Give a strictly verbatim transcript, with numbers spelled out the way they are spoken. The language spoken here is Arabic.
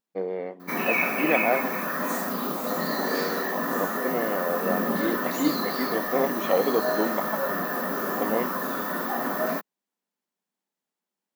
آآ ناس كتيرة معاهم وربنا يعني إيه، أكيد، أكيد ربنا مش هيرضى بظُلم حد، تمام؟